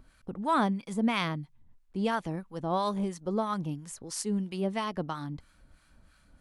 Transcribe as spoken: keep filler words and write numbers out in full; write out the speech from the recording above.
But one is a man. The other, with all his belongings, will soon be a vagabond.